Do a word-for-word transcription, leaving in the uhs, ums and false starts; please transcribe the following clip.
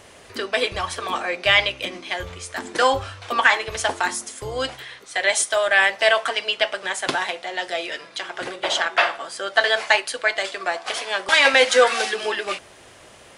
So, bahid na ako sa mga organic and healthy stuff. Though, kumakain kami sa fast food, sa restaurant, pero kalimitan pag nasa bahay talaga yun. Tsaka pag nag-shopping ako. So, talagang tight, super tight yung budget. Kasi nga, ngayon medyo lumuluwag.